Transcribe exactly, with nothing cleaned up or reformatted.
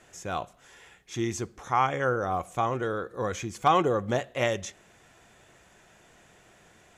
Self. She's a prior uh, founder, or she's founder of MetEdge.